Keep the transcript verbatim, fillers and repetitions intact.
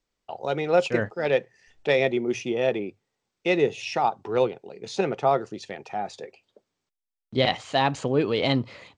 I mean, let's sure. give credit to Andy Muschietti. It is shot brilliantly. The cinematography is fantastic. Yes, absolutely. And